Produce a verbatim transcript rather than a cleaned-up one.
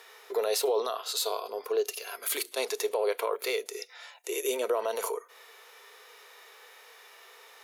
I Solna så sa någon politiker, men flytta inte till Bagartorp, det, det, det, det är inga bra människor.